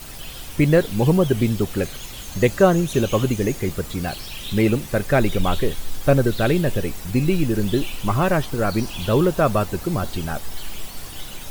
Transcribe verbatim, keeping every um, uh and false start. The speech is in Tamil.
பின்னர் முகமது பின் துக்ளக் டெக்கானின் சில பகுதிகளை கைப்பற்றினார், மேலும் தற்காலிகமாக தனது தலைநகரை தில்லியிலிருந்து மகாராஷ்டிராவின் தௌலதாபாத்துக்கு மாற்றினார்.